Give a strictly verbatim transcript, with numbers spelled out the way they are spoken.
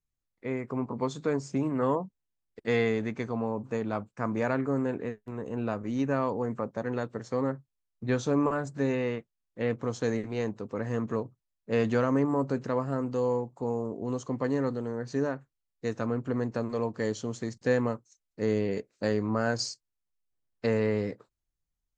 Eh, como propósito en sí, ¿no? Eh, de que como de la, cambiar algo en, el- en, en la vida o impactar en la persona. Yo soy más de eh, procedimiento. Por ejemplo, eh, yo ahora mismo estoy trabajando con unos compañeros de la universidad que estamos implementando lo que es un sistema eh, eh, más... eh,